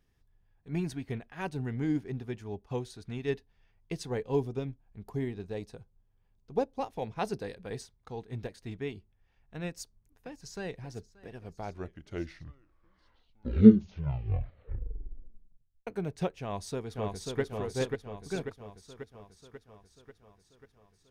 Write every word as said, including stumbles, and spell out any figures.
It means we can add and remove individual posts as needed, iterate over them, and query the data. The web platform has a database called IndexedDB, and it's fair to say it has a bit of a bad reputation. I'm not going to touch our service worker script for a bit.